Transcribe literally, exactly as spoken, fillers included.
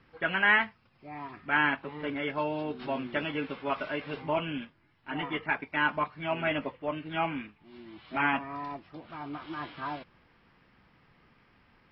chẳng á ba tục tình ai hô bom chẳng ai dương tục vọt ai thực bôn anh ấy chỉ thả bị ca bọc nhom hay là bọc bôn nhom ba